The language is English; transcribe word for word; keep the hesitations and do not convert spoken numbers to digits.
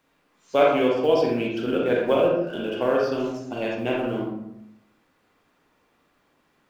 But you're forcing me to look at wealth and at horizons I have never known.